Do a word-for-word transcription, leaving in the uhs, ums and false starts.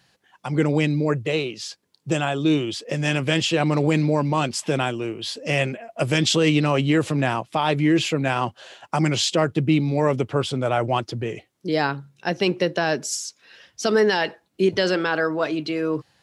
I'm going to win more days than I lose. And then eventually I'm going to win more months than I lose. And eventually, you know, a year from now, five years from now, I'm going to start to be more of the person that I want to be. Yeah. I think that that's something that it doesn't matter what you do